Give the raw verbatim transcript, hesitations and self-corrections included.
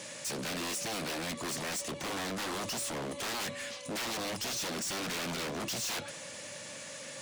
sada nastavlja da neko iz vlasti prvo je bio učestvovao u tome, da je učešće Aleksandra i Andreja Vučića